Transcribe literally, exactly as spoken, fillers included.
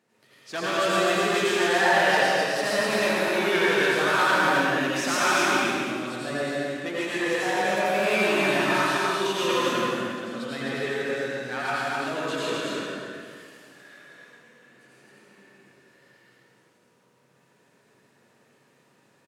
Some of those pictures as something weird and fun and exciting was made pictures as family and high school children was made pictures out of no children.